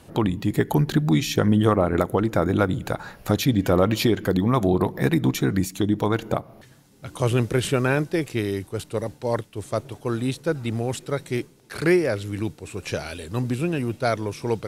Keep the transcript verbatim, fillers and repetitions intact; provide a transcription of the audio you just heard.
politiche contribuisce a migliorare la qualità della vita, facilita la ricerca di un lavoro e riduce il rischio di povertà. La cosa impressionante è che questo rapporto fatto con l'Istat dimostra che crea sviluppo sociale, non bisogna aiutarlo solo per